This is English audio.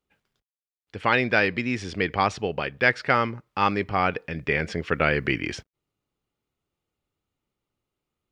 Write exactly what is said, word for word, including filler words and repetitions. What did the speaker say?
Defining Diabetes is made possible by Dexcom, Omnipod, and Dancing for Diabetes.